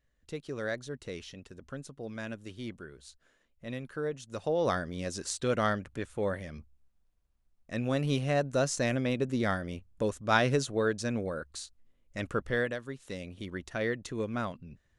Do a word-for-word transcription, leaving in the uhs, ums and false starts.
particular exhortation to the principal men of the Hebrews, and encouraged the whole army as it stood armed before him. And when he had thus animated the army, both by his words and works, and prepared everything, he retired to a mountain,